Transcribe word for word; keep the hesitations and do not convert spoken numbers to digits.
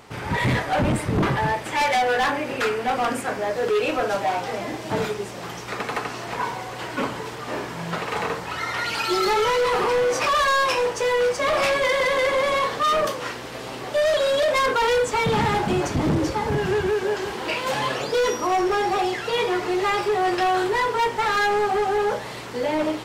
Obviously, छायालाई राम्ररी नगाउन सक्दा त धेरै बल्ल गएको हैन अलिकति छ मन हुन्छ चञ्चल किन बन्छ याद छन्छन् के भो मलाई के रोग लाग्यो लौ न बताऊ लड